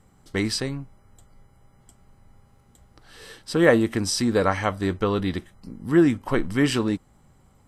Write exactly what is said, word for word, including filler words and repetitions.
spacing. So yeah, you can see that I have the ability to really quite visually